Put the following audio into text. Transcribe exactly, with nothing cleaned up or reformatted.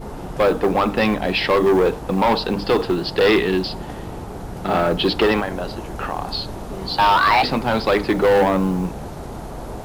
But the one thing I struggle with the most, and still to this day, is uh, just getting my message across. So I sometimes like to go on